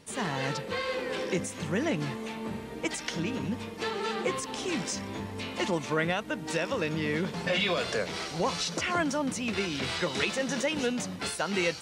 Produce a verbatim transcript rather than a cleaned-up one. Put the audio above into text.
Sad. It's thrilling. It's clean. It's cute. It'll bring out the devil in you. Hey, you out there. Watch Tarrant on T V. Great entertainment. Sunday at